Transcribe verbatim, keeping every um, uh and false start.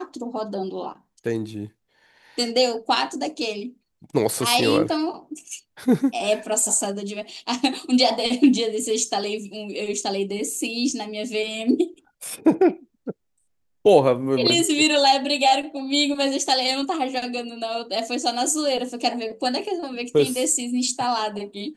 quatro rodando lá. Entendi. Entendeu? Quatro daquele. Nossa Aí, senhora. então, é processador de... Um dia, de- um dia desse eu instalei, um- eu instalei The Sims na minha V M. Porra, mas. Eles viram lá e brigaram comigo, mas eu instalei, eu não tava jogando não. É, foi só na zoeira. Eu quero ver quando é que eles vão ver que tem The mas- Sims instalado aqui.